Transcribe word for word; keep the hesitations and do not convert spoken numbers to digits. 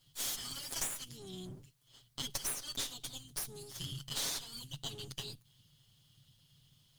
Further signaling, a Disney children's movie is shown on an